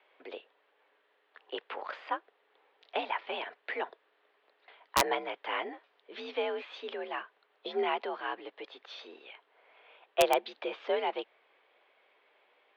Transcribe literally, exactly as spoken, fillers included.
blé. Et pour ça, elle avait un plan. À Manhattan vivait aussi Lola, une adorable petite fille. Elle habitait seule avec